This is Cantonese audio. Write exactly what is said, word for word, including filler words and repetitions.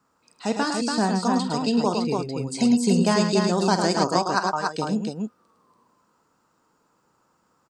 喺巴士上，剛才經過屯門青善街，見到發仔哥哥拍外景。